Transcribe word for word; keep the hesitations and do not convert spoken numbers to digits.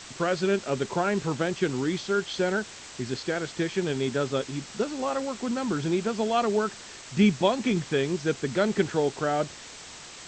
president of the Crime Prevention Research Center. He's a statistician, and he does a he does a lot of work with numbers, and he does a lot of work debunking things that the gun control crowd